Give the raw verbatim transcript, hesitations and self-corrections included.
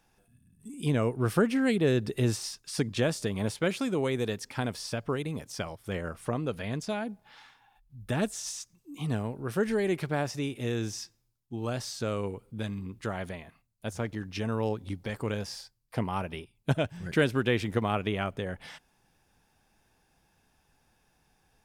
you know, refrigerated is suggesting, and especially the way that it's kind of separating itself there from the van side, that's, you know, refrigerated capacity is less so than dry van. That's like your general ubiquitous commodity, right. transportation commodity out there.